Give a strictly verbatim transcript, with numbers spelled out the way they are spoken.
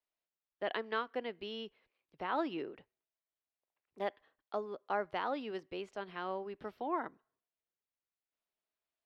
that I'm not going to be valued, that our value is based on how we perform.